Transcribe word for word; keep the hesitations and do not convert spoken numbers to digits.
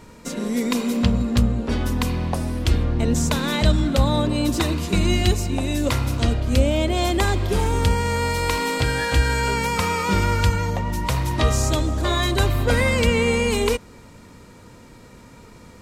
Inside I'm longing to kiss you again and again with some kind of free